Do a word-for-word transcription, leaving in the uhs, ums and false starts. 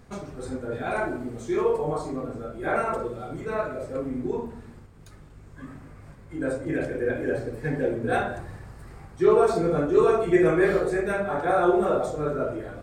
Us presentaré ara, a continuació, homes i dones de Tiana, de tota la vida, i les que heu vingut, i les, i les que tenen, i les que tenen que vindran, joves i no tan joves, i que també representen a cada una de les coses de Tiana.